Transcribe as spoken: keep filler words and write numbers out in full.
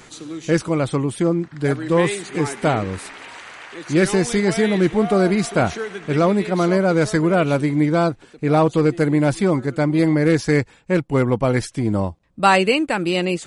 es con la solución de dos estados. Y ese sigue siendo mi punto de vista. Es la única manera de asegurar la dignidad y la autodeterminación que también merece el pueblo palestino. Biden también hizo